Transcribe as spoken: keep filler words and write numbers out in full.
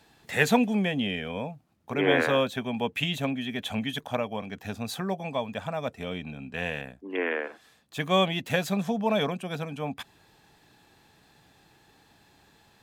대선 국면이에요. 그러면서 예. 지금 뭐 비정규직의 정규직화라고 하는 게 대선 슬로건 가운데 하나가 되어 있는데 예. 지금 이 대선 후보나 이런 쪽에서는 좀